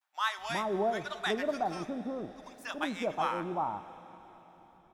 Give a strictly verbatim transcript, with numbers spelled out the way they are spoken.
ไม่เว้ยไม่ต้องแบ่งกันครึ่งๆก็มึงเสือกไปเองดีกว่า